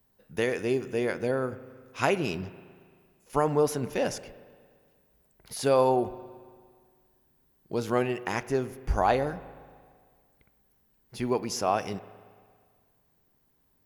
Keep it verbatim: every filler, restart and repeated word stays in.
They're, they, they're, they're hiding from Wilson Fisk. So was Ronan active prior to what we saw in